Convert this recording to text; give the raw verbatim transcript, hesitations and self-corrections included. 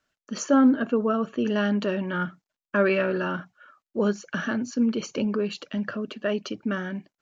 The son of a wealthy landowner, Arriola was a handsome, distinguished and cultivated man.